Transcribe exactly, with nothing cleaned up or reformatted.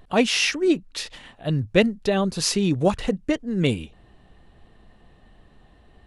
I shrieked and bent down to see what had bitten me.